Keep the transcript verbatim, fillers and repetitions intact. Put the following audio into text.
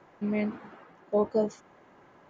focus